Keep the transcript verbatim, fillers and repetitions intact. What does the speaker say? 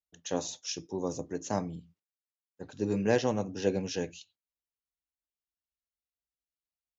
Czas przypływa za plecami, jak gdybym leżał nad brzegiem rzeki.